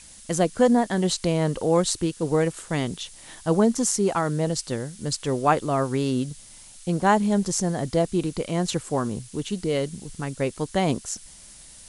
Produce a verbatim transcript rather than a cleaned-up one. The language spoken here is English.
As I could not understand or speak a word of French, I went to see our minister, Mister Whitelaw Reid, and got him to send a deputy to answer for me, which he did, with my grateful thanks.